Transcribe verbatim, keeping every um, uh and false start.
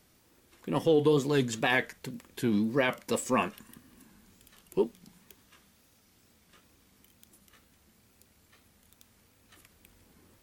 I'm going to hold those legs back to, to wrap the front. Oop.